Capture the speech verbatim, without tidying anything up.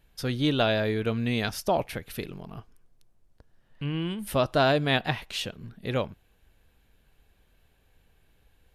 så gillar jag ju de nya Star Trek-filmerna. Mm. För att det är mer action i dem.